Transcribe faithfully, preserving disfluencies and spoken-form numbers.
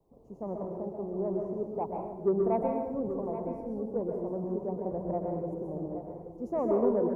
Ci sono trecento milioni circa di entrate in più, insomma, questi musei che sono riusciti anche ad attrarre investimenti. Ci sono dei numeri